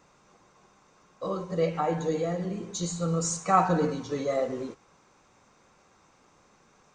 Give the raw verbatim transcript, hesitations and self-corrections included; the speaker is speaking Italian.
Oltre ai gioielli ci sono scatole di gioielli.